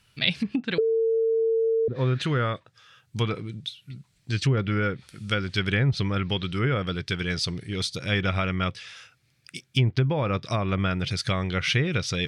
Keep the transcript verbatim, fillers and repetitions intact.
mig, tror jag. Och det tror jag både det tror jag du är väldigt överens om, eller både du och jag är väldigt överens om, just är det här med att inte bara att alla människor ska engagera sig